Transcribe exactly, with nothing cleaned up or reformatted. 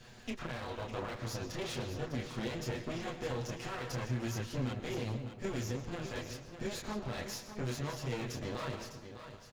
Proud of the representation that we've created, we have built a character who is a human being, who is imperfect, who's complex, who is not here to be liked.